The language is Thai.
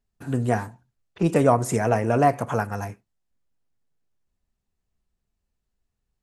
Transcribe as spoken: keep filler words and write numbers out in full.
หนึ่งอย่างพี่จะยอมเสียอะไรแล้วแลกกับพลังอะไร